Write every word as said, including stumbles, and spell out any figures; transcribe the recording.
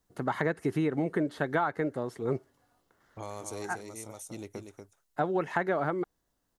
تبقى حاجات كتير ممكن تشجعك انت اصلا. اه، زي ايه مثلا؟ احكي لي كده. اول حاجه واهم